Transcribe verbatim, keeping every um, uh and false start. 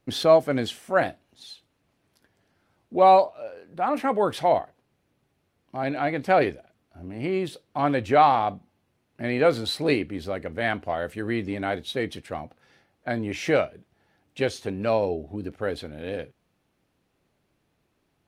himself and his friends. Well, uh, Donald Trump works hard. I, I can tell you that. I mean, he's on the job, and he doesn't sleep. He's like a vampire. If you read The United States of Trump, and you should, just to know who the president is.